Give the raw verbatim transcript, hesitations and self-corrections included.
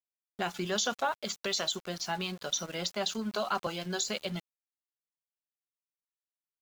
La filósofa expresa su pensamiento sobre este asunto apoyándose en el